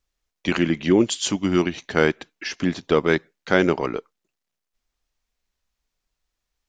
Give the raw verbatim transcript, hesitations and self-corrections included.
Die Religionszugehörigkeit spielte dabei keine Rolle.